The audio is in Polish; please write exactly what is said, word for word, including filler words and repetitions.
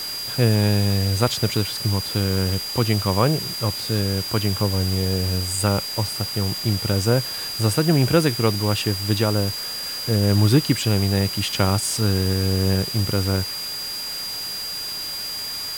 Zacznę przede wszystkim od podziękowań, od podziękowań za ostatnią imprezę. Za ostatnią imprezę, która odbyła się w Wydziale Muzyki, przynajmniej na jakiś czas. Imprezę